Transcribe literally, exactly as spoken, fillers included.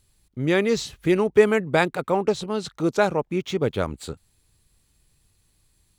میٲنِس Fino payments bank اکاونٹَس منٛز کۭژاہ رۄپیہِ چھِ بچیمٕژ؟